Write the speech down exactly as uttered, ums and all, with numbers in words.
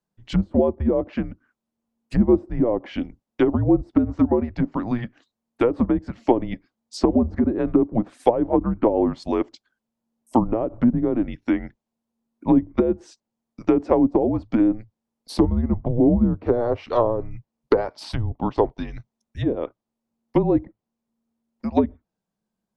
Just want the auction. Give us the auction. Everyone spends their money differently. That's what makes it funny. Someone's going to end up with five hundred dollars left for not bidding on anything. Like, that's that's how it's always been. Someone's going to blow their cash on bat soup or something. Yeah. But, like, like,